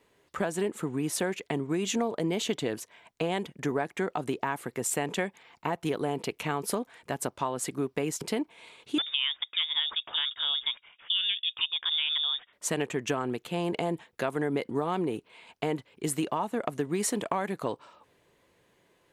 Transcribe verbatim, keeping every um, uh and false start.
President for Research and Regional Initiatives and Director of the Africa Center at the Atlantic Council. That's a policy group based in. He Senator John McCain and Governor Mitt Romney, and is the author of the recent article,